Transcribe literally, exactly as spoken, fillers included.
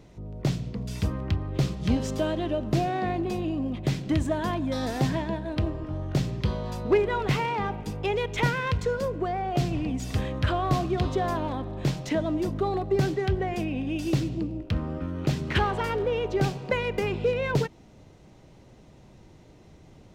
You've started a burning desire. We don't have any time to waste. Call your job, tell them you're gonna be a little late. Cause I need you, baby, here with